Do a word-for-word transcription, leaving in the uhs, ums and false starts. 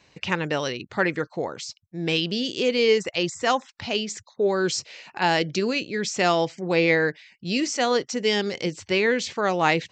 accountability, part of your course. Maybe it is a self-paced course, uh, do it yourself, where you sell it to them. It's theirs for a life.